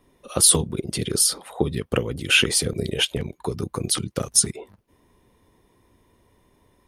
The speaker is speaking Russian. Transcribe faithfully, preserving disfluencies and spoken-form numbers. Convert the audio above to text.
особый интерес в ходе проводившихся в нынешнем году консультаций.